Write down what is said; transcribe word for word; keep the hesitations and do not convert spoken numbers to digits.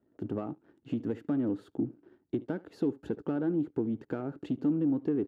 dva. Žít ve Španělsku. I tak jsou v předkládaných povídkách přítomny motivy